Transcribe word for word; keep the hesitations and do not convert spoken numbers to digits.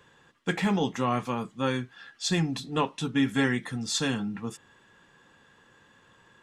The camel driver, though, seemed not to be very concerned with